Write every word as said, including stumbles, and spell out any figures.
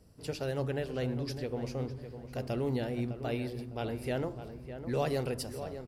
Chosa de no querer la industria como son Cataluña y País Valenciano, lo hayan rechazado.